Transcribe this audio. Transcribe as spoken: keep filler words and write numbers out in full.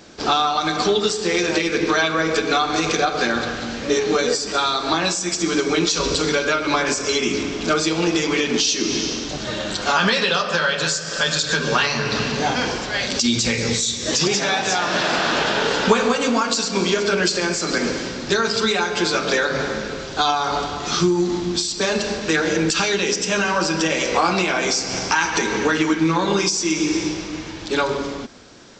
Uh, on the coldest day, the day that Brad Wright did not make it up there, it was uh, minus sixty with a wind chill, took it down to minus eighty. That was the only day we didn't shoot. Uh, I made it up there, I just I just couldn't land. Yeah. Details. We had, um, when, when you watch this movie, you have to understand something. There are three actors up there uh, who spent their entire days, ten hours a day, on the ice, acting, where you would normally see, you know,